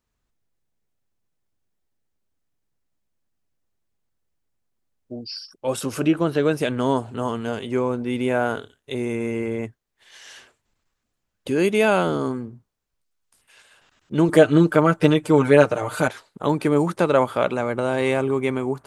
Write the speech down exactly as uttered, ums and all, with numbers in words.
Uf. O sufrir consecuencias. No, no, no. Yo diría. eh, yo diría. mm, Nunca, nunca más tener que volver a trabajar. Aunque me gusta trabajar, la verdad es algo que me gusta